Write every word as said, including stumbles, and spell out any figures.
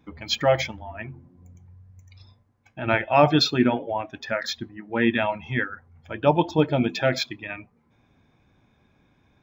a construction line. And I obviously don't want the text to be way down here. If I double click on the text again,